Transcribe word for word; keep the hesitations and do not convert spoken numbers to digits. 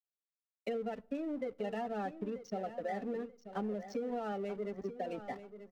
El Barquín declarava a crits a la taverna amb la seua alegre brutalitat.